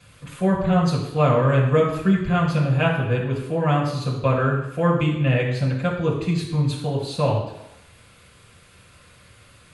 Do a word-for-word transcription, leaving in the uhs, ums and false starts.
four pounds of flour and rub three pounds and a half of it with four ounces of butter, four beaten eggs, and a couple of teaspoons full of salt.